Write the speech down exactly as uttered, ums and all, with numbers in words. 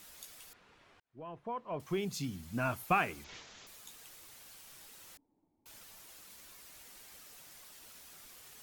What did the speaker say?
One fourth of twenty na five.